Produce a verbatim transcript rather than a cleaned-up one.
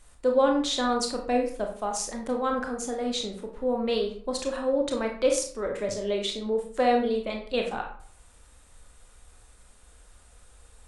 The one chance for both of us and the one consolation for poor me was to hold to my desperate resolution more firmly than ever.